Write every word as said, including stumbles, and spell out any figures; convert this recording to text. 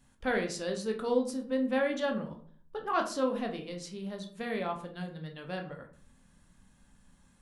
Perry says the colds have been very general, but not so heavy as he has very often known them in November.